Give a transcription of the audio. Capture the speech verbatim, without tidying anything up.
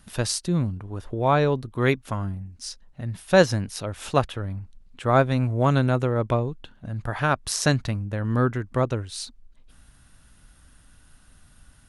festooned with wild grapevines, and pheasants are fluttering, driving one another about, and perhaps scenting their murdered brothers.